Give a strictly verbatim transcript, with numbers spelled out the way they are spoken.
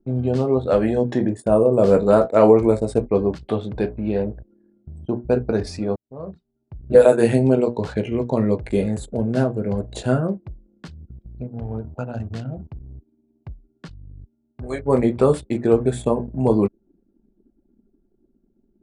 Yo no los había utilizado, la verdad. Hourglass hace productos de piel súper preciosos. Y ahora déjenmelo cogerlo con lo que es una brocha. Y me voy para allá. Muy bonitos y creo que son modulares.